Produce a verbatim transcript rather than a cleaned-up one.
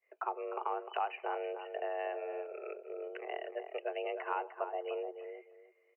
kommen aus Deutschland, ähm, sitzen überwiegend in Karlsruhe, Berlin,